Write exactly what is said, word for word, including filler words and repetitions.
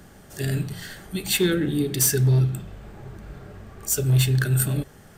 then make sure you disable submission confirm.